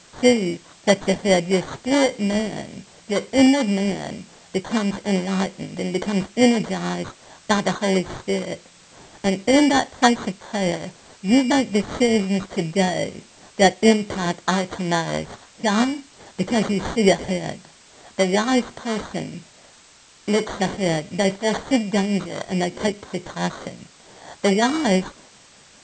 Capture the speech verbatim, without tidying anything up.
see that the, the spirit man, the inner man, becomes enlightened and becomes energized by the Holy Spirit. And in that place of prayer, you make decisions today that impact our tomorrow. Why? Because you see ahead. The wise person looks ahead. They foresee danger and they take precaution. The wise